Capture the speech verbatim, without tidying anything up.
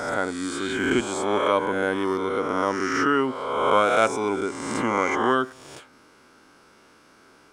and you, you could just look up a menu or look up a number drew, but that's a little bit too much work.